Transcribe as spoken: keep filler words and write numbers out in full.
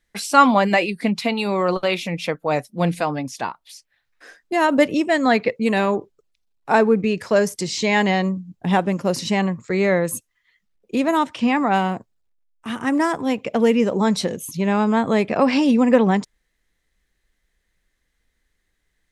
someone that you continue a relationship with when filming stops. Yeah, but even like, you know, I would be close to Shannon. I have been close to Shannon for years. Even off camera, I'm not like a lady that lunches, you know, I'm not like, oh, hey, you want to go to lunch?